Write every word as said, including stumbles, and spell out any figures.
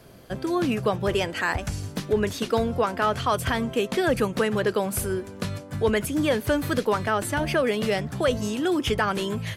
多语广播电台，我们提供广告套餐给各种规模的公司。我们经验丰富的广告销售人员会一路指导您